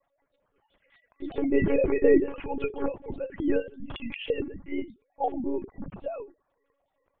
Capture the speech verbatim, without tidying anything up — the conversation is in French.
Il se met la médaille d'argent de bronze compatriote Liu Chen et Hongo Kusao.